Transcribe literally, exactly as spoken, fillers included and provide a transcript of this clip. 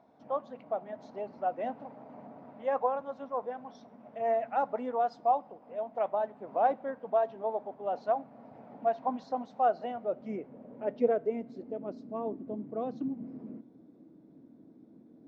todos os equipamentos deles lá dentro, e agora nós resolvemos é, abrir o asfalto. É um trabalho que vai perturbar de novo a população, mas como estamos fazendo aqui a Tiradentes e temos asfalto, estamos próximo,